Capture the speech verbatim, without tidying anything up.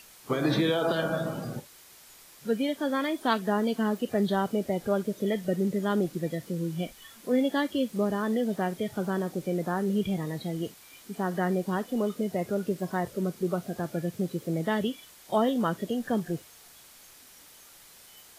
Manage किया जाता है। वजीर खजाना इसाक डार ने कहा कि पंजाब में पेट्रोल की किल्लत बदइंतजामी की वजह से हुई है। उन्होंने कहा कि इस बहरान में वजारत खजाना को जिम्मेदार नहीं ठहराना चाहिए। इसाक डार ने कहा कि मुल्क में पेट्रोल के ज़खायर को मतलूबा सतह पर रखने की जिम्मेदारी ऑयल मार्केटिंग कंपनी